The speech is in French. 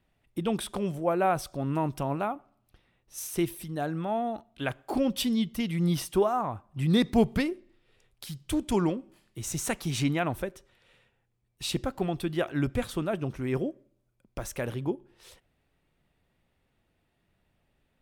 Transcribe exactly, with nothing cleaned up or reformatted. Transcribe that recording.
Et donc ce qu'on voit là, ce qu'on entend là, c'est finalement la continuité d'une histoire, d'une épopée qui tout au long, et c'est ça qui est génial en fait, je ne sais pas comment te dire, le personnage, donc le héros, Pascal Rigaud,